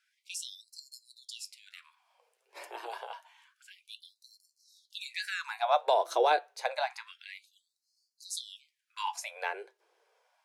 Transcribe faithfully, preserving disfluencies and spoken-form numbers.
ที่สอง just kill them ภาษาอังกฤษอีกก็คือเหมือนกับว่าบอกเขาว่าฉันกำลังจะบอกอะไรบอกสิ่งนั้น